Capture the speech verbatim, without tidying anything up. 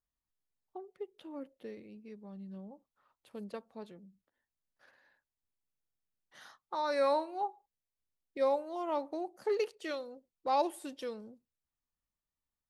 컴퓨터 할 때 이게 많이 나와? 전자파중. 아, 영어? 영어라고? 클릭 중, 마우스 중.